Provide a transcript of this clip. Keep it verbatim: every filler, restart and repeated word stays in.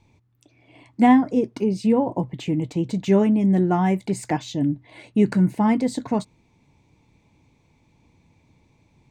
Now it is your opportunity to join in the live discussion. You can find us across